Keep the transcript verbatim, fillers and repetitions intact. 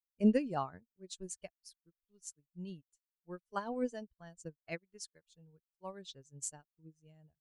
In the yard, which was kept scrupulously neat, were flowers and plants of every description which flourishes in South Louisiana.